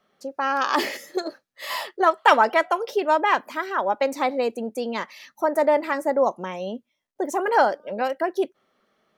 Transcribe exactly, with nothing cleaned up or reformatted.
ใช่เปล่า แล้ว แต่ว่าแกต้องคิดว่าแบบถ้าหากว่าเป็นชายทะเลจริง ๆ อะ คนจะเดินทางสะดวกไหม? แต่ช่างมันเถอะ ก็ ก็คิด